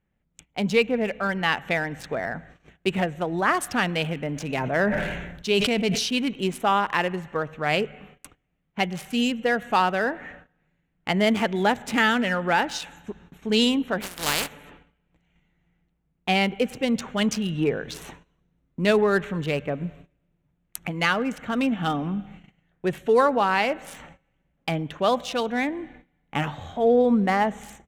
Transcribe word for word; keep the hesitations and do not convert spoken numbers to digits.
And Jacob had earned that fair and square, because the last time they had been together, Jacob had cheated Esau out of his birthright, had deceived their father, and then had left town in a rush, fleeing for his life. And it's been twenty years. No word from Jacob. And now he's coming home with four wives and twelve children and a whole mess